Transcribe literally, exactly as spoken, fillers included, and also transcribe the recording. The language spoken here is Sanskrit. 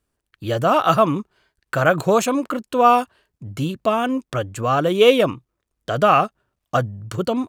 यदा अहं करघोषं कृत्वा दीपान् प्रज्वालयेयं तदा अद्भुतम्